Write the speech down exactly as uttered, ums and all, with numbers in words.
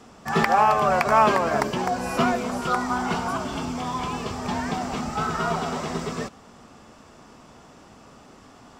Bravole, bravole!